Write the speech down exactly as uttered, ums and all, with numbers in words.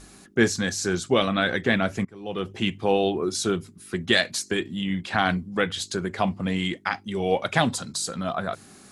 business as well. And I, again, I think a lot of people sort of forget that you can register the company at your accountants. And I,